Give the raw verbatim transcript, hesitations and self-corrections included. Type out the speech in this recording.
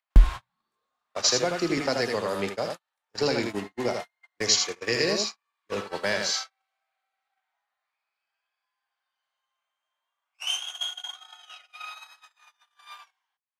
La seva activitat econòmica és l'agricultura, les pedreres i el comerç.